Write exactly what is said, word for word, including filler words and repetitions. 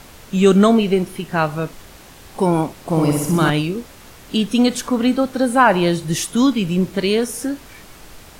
e eu não me identificava com, com esse meio e tinha descobrido outras áreas de estudo e de interesse